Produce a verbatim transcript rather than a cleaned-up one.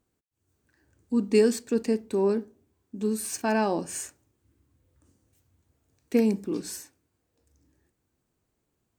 o Deus protetor dos faraós. Templos.